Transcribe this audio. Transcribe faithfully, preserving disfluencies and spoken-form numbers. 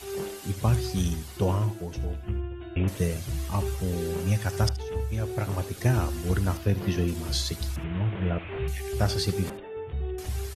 υπάρχει το άγχος το οποίο είτε από μια κατάσταση η οποία πραγματικά μπορεί να φέρει τη ζωή μας σε κίνδυνο, δηλαδή μια κατάσταση επειδή